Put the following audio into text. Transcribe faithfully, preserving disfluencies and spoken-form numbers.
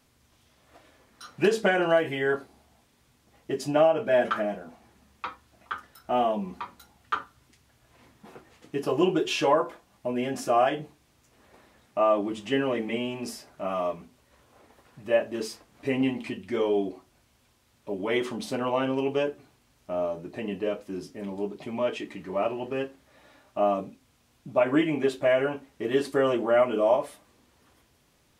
This pattern right here, it's not a bad pattern. Um, it's a little bit sharp on the inside, uh, which generally means um, that this pinion could go away from center line a little bit. Uh, the pinion depth is in a little bit too much. It could go out a little bit. Uh, by reading this pattern, it is fairly rounded off.